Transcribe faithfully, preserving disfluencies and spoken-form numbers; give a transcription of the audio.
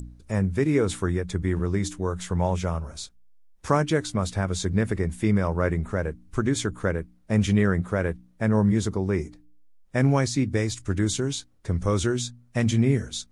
and videos for yet to be released works from all genres. Projects must have a significant female writing credit, producer credit, engineering credit, and or musical lead. N Y C-based producers, composers, engineers,